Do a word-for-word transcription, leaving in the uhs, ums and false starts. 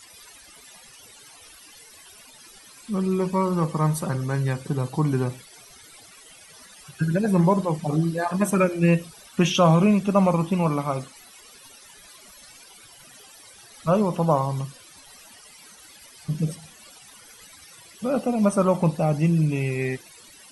اللي بره فرنسا المانيا كده كل ده. لازم برضه الحريق يعني مثلا في الشهرين كده مرتين ولا حاجه. ايوه طبعا. بس بقى ترى مثلا لو كنت قاعدين